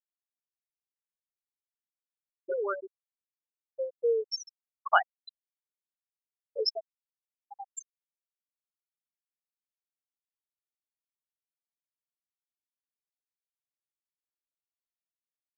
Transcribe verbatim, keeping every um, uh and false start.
The word is quiet. There's no pause.